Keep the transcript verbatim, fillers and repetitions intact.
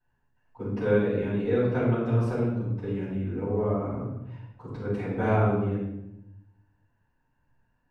كنت يعني ايه اكتر مادة مثلا كنت يعني اللي هو كنت بتحبها قوي يعني؟